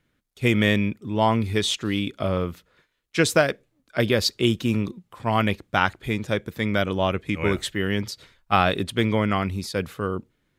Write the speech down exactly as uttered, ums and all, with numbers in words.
came in, long history of just that, I guess, aching chronic back pain type of thing that a lot of people oh, yeah. experience. Uh, it's been going on, he said, for